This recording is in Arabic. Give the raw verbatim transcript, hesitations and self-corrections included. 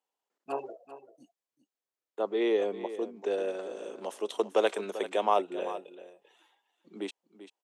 طب إيه المفروض المفروض خُد بالك إن في الجامعة ال بيش بيش